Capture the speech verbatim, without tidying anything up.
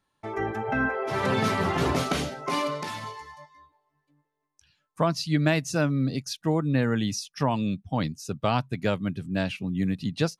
Frans, you made some extraordinarily strong points about the Government of National Unity. Just